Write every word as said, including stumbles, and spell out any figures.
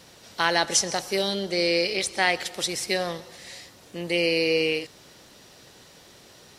a la presentación de esta exposición de